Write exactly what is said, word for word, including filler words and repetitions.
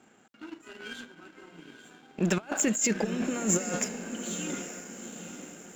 двадцать секунд назад